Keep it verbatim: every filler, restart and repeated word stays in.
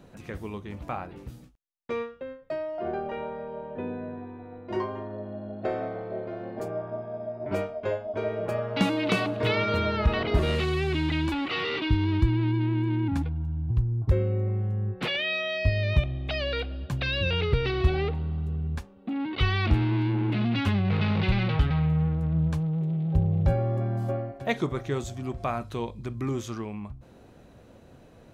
pratica quello che impari. Ecco perché ho sviluppato The Blues Room.